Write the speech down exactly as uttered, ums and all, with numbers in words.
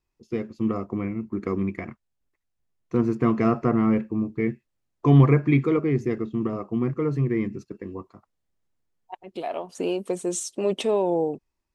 estoy acostumbrado a comer en República Dominicana. Entonces tengo que adaptarme a ver cómo que, cómo replico lo que yo estoy acostumbrado a comer con los ingredientes que tengo acá. Ah, claro, sí, pues es mucho.